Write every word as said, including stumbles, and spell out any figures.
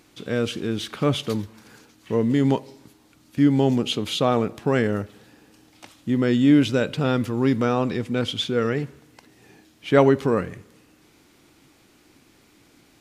as is custom, for a few moments of silent prayer. You may use that time for rebound if necessary. Shall we pray?